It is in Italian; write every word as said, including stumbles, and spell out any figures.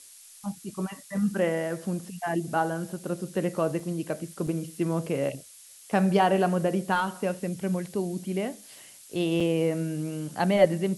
Ma sì, come sempre funziona il balance tra tutte le cose, quindi capisco benissimo che cambiare la modalità sia sempre molto utile. E mm, a me, ad esempio,